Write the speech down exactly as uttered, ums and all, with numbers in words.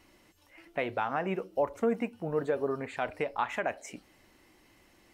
তাই বাঙালির অর্থনৈতিক পুনর্জাগরণের স্বার্থে আশা রাখছি